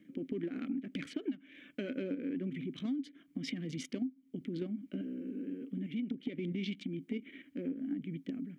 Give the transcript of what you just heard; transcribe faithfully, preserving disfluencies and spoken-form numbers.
à propos de la, la personne, euh, euh, donc Willy Brandt, ancien résistant, opposant euh, au nazisme, donc il y avait une légitimité euh, indubitable.